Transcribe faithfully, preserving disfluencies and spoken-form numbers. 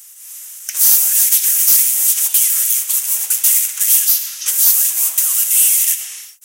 Hillside is experiencing multiple gear and Euclid level contagion breaches. Hillside lockdown initiated.